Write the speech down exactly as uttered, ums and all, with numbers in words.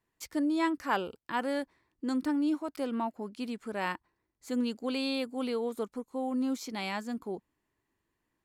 थिखोननि आंखाल आरो नोंथांनि ह'टेल मावख'गिरिफोरा जोंनि गले गले अजदफोरखौ नेवसिनाया जोंखौ